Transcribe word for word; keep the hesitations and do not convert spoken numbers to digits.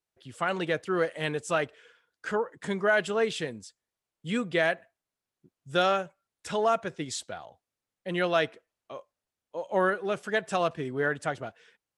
you finally get through it. And it's like, c- congratulations, you get the telepathy spell. And you're like, oh, or let's forget telepathy. We already talked about it.